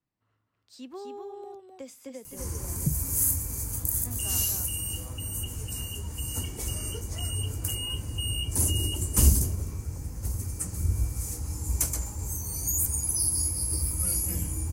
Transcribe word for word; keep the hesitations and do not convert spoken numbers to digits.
希望を持って全てをなんか